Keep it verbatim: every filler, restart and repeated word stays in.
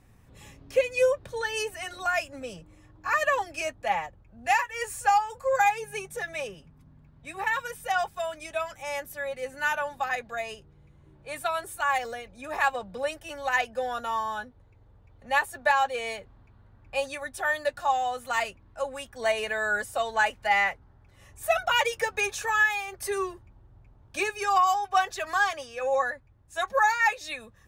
Can you please enlighten me? I don't get that. That is so crazy to me. You have a cell phone, you don't answer it, it's not on vibrate, it's on silent, you have a blinking light going on, and that's about it. And you return the calls like a week later or so like that. Somebody could be trying to give you a whole bunch of money or surprise you.